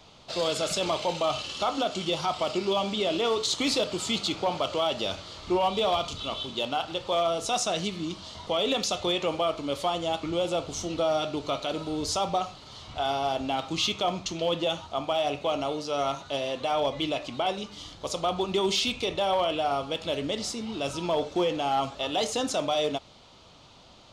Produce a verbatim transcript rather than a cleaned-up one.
Tuweza sema kwamba kabla tuje hapa tuliwaambia leo, siku hizi hatufichi kwamba twaja. Tuliwaambia watu tunakuja. Na kwa sasa hivi kwa ile msako wetu ambao tumefanya, tuliweza kufunga duka karibu saba uh, na kushika mtu moja ambaye alikuwa anauza uh, dawa bila kibali, kwa sababu ndio ushike dawa la veterinary medicine lazima ukue na uh, license ambayo na